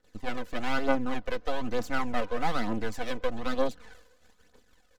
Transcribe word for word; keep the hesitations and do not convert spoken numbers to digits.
Piano finale, noi pretende samba con avanti, seguendo pendurados